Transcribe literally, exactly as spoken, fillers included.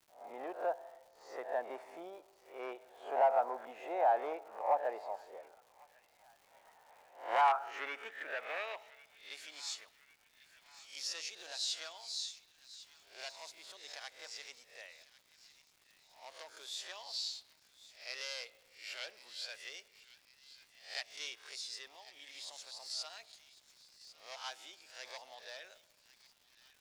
minutes, c'est un défi et cela va m'obliger à aller droit à l'essentiel. La génétique, tout d'abord, définition. Il s'agit de la science de la transmission des caractères héréditaires. En tant que science, elle est jeune, vous le savez, datée précisément mille huit cent soixante-cinq, Moravig, Gregor Mendel,